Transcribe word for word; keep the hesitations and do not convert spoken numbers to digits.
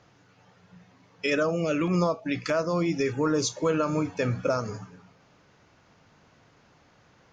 Era un alumno aplicado y dejó la escuela muy temprano.